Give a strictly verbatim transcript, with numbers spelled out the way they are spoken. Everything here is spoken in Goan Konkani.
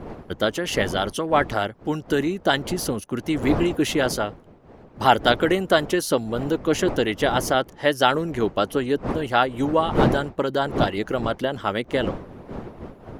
भारताच्या शेजारचो वाठार पूण तरीय तांची संस्कृती वेगळी कशी आसा? भारताकडेन तांचे संबंद कशे तरेचे आसात हें जाणून घेवपाचो यत्न ह्या युवा आदान प्रदान कार्यक्रमांतल्यान हांवें केलो.